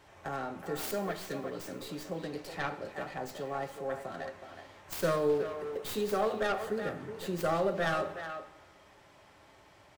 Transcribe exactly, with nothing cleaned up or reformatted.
Um, there's so much symbolism. She's holding a tablet that has July fourth on it. So she's all about freedom. She's all about